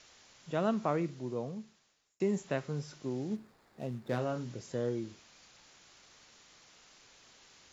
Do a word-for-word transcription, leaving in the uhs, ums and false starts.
Jalan Pari Burong, Saint Stephen's School and Jalan Berseri.